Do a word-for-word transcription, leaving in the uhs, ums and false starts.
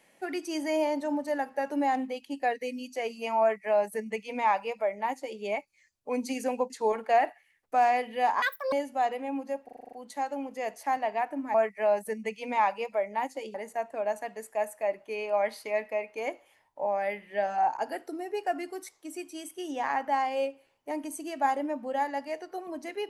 छोटी चीजें हैं जो मुझे लगता है तुम्हें अनदेखी कर देनी चाहिए और अ, जिंदगी में आगे बढ़ना चाहिए उन चीजों को छोड़कर। पर आपने इस बारे में मुझे पूछा तो मुझे अच्छा लगा तुम्हारे और अ, जिंदगी में आगे बढ़ना चाहिए हमारे साथ थोड़ा सा डिस्कस करके और शेयर करके। और अ, अगर तुम्हें भी कभी कुछ किसी चीज की याद आए या किसी के बारे में बुरा लगे तो तुम मुझे भी